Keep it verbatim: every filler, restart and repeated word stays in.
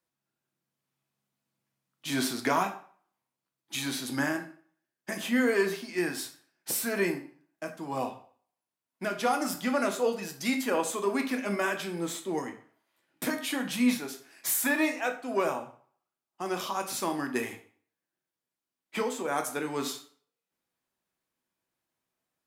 Jesus is God. Jesus is man. And here is he is sitting at the well. Now, John has given us all these details so that we can imagine the story. Picture Jesus sitting at the well on a hot summer day. He also adds that it was